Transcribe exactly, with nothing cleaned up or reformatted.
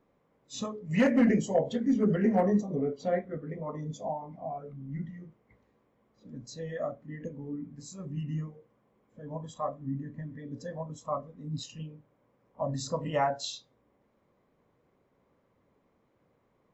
So we are building, so object is we're building audience on the website, we're building audience on uh, YouTube. So let's say I create a goal, this is a video. If I want to start a video campaign, let's say I want to start with in-stream or discovery ads.